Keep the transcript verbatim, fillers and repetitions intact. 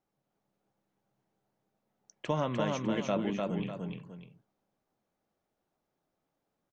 تو هم مجبوری قبول کنی.